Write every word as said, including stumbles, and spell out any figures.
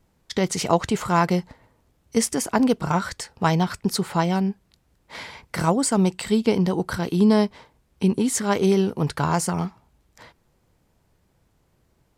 stellt sich auch die Frage, ist es angebracht, Weihnachten zu feiern? Grausame Kriege in der Ukraine, in Israel und Gaza.